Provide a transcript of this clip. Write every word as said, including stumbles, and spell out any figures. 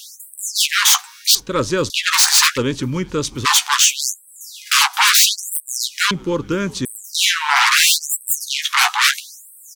trazer as justamente muitas pessoas. Importante